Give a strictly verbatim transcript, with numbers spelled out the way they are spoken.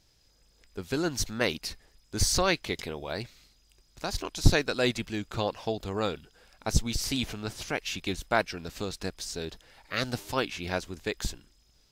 the villain's mate, the sidekick in a way. But that's not to say that Lady Blue can't hold her own, as we see from the threat she gives Badger in the first episode, and the fight she has with Vixen.